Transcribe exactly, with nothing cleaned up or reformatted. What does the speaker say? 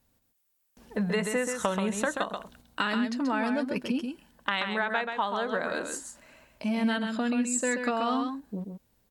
This, this is Choni's Circle. Circle. I'm, I'm Tamara Levicki. I'm, I'm Rabbi, Rabbi Paula Rose. Rose. And, and on Choni's Circle, Circle